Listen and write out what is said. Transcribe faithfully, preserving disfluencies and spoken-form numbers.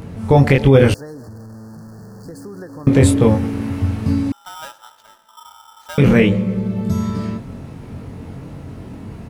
con que tú eres rey. Jesús le contestó: soy rey.